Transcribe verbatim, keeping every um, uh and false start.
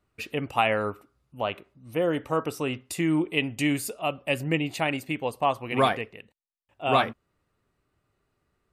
Empire, like very purposely to induce uh, as many Chinese people as possible getting right. addicted. Um, right.